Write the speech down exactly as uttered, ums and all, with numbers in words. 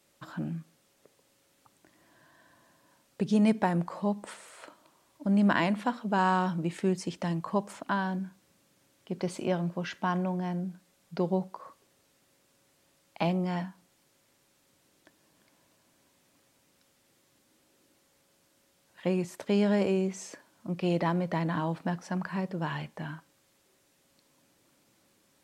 machen. Beginne beim Kopf und nimm einfach wahr, wie fühlt sich dein Kopf an? Gibt es irgendwo Spannungen, Druck, Enge? Registriere es und gehe dann mit deiner Aufmerksamkeit weiter.